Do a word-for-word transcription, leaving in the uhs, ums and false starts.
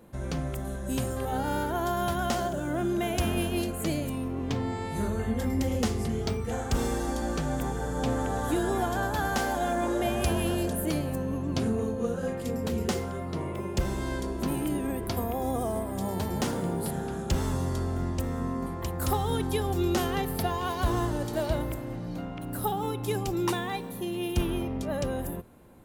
You are amazing. You're an amazing God. You are amazing. You are working miracles. Miracles. I call you my Father. I call you my Keeper.